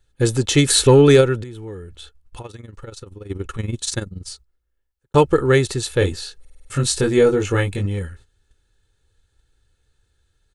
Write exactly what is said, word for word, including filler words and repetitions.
As the chief slowly uttered these words, pausing impressively between each sentence, the culprit raised his face, different to the others' rank and years.